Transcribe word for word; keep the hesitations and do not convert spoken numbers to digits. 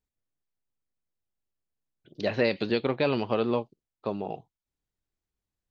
Ya sé, pues yo creo que a lo mejor es lo como